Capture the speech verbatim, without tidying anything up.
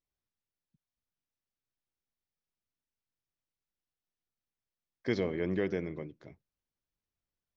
그죠? 연결되는 거니까.